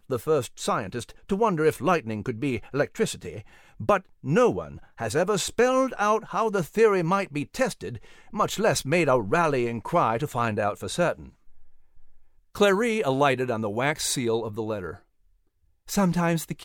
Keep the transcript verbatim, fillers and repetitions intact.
the first scientist to wonder if lightning could be electricity, but no one has ever spelled out how the theory might be tested, much less made a rallying cry to find out for certain. Clary alighted on the wax seal of the letter. "Sometimes the